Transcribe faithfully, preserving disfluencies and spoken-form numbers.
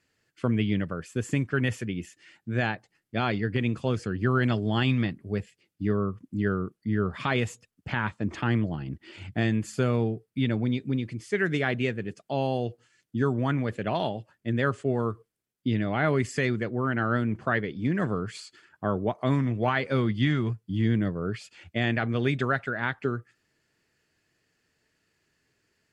from the universe, the synchronicities that, yeah, you're getting closer. You're in alignment with your your your highest path and timeline. And so, you know, when you when you consider the idea that it's all, you're one with it all, and therefore, you know, I always say that we're in our own private universe, our own Y O U universe, and I'm the lead director, actor,